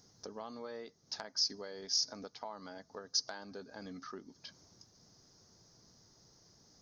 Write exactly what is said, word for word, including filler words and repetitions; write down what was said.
The runway, taxiways, and the tarmac were expanded and improved.